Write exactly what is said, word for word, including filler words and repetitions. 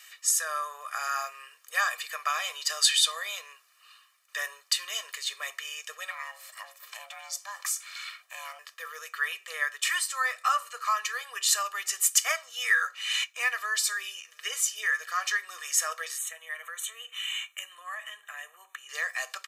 So, um, yeah, if you come by and you tell us your story, and then tune in, because you might be the winner of, of Andrea's books. And they're really great. They are the true story of The Conjuring, which celebrates its ten-year anniversary this year. The Conjuring movie celebrates its ten-year anniversary, and Laura and I will be there at the